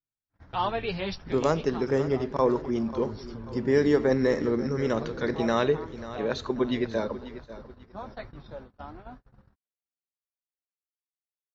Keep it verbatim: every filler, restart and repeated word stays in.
Durante il regno di Paolo quinto, Tiberio venne nominato cardinale e vescovo di Viterbo.